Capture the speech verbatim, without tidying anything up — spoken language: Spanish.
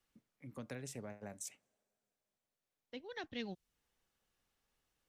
encontrar ese balance. Tengo una pregunta.